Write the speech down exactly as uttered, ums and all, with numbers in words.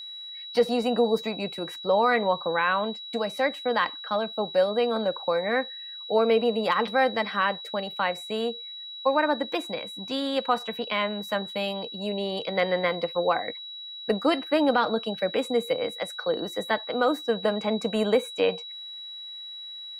Just using Google Street View to explore and walk around. Do I search for that colorful building on the corner? Or maybe the advert that had twenty-five C? Or what about the business? D apostrophe M something, uni, and then an end of a word. The good thing about looking for businesses as clues is that most of them tend to be listed